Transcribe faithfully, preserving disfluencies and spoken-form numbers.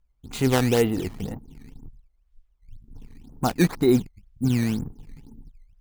一番大事ですね。まあ、生きてい、うん、